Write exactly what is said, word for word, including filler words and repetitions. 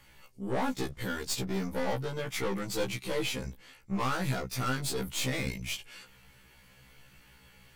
wanted parents to be involved in their children's education. My, how times have changed.